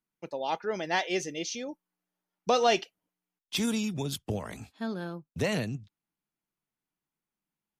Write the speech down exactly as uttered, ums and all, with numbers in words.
with the locker room, and that is an issue. But like, Judy was boring. Hello. Then